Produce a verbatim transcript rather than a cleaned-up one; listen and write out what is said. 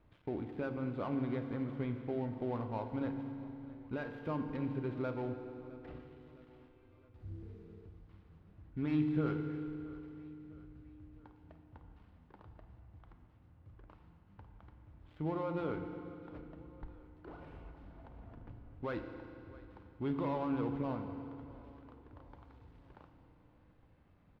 forty-seven, so I'm going to guess in between four and four and a half minutes. Let's jump into this level. Me too. So what do I do? Wait, we've got our own little clone.